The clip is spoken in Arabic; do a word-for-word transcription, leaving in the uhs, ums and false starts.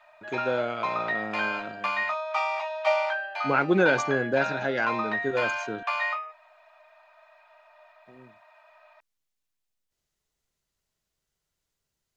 كده معجون الأسنان ده آخر حاجة عندنا كده خسرت.